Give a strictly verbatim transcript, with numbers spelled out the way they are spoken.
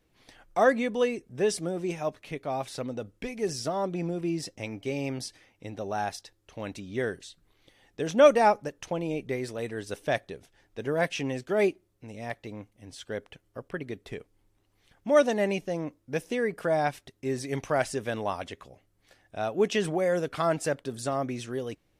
Arguably, this movie helped kick off some of the biggest zombie movies and games in the last twenty years. There's no doubt that twenty-eight Days Later is effective. The direction is great, and the acting and script are pretty good too. More than anything, the theory craft is impressive and logical, uh, which is where the concept of zombies really